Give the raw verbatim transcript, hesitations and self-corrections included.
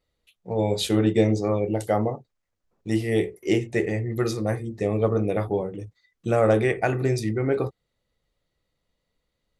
o Shurikens o la cama, dije, este es mi personaje y tengo que aprender a jugarle. La verdad que al principio me costó